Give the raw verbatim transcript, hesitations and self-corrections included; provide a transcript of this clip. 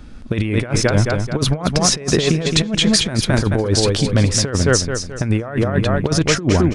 Lady Augusta, Augusta was wont to say that she had too much expense with her boys to keep many servants, and the argument was a true one.